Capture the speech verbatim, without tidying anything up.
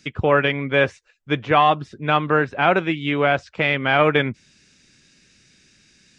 recording this, the jobs numbers out of the U S came out, and